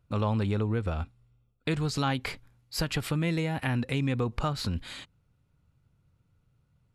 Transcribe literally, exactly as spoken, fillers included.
along the Yellow River. It was like such a familiar and amiable person.